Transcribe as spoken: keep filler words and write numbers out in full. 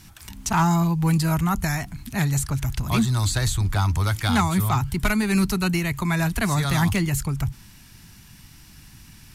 Ciao, buongiorno a te e agli ascoltatori. Oggi non sei su un campo da calcio? No, infatti, però mi è venuto da dire come le altre volte sì, no? Anche agli ascoltatori.